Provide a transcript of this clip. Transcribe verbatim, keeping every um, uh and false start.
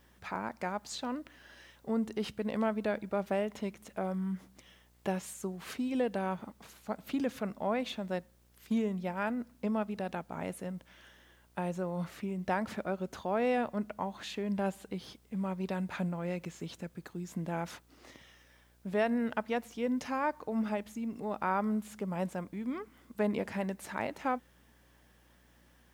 paar gab es schon. Und ich bin immer wieder überwältigt, ähm, dass so viele, da, viele von euch schon seit vielen Jahren immer wieder dabei sind. Also vielen Dank für eure Treue und auch schön, dass ich immer wieder ein paar neue Gesichter begrüßen darf. Wir werden ab jetzt jeden Tag um halb sieben Uhr abends gemeinsam üben. Wenn ihr keine Zeit habt,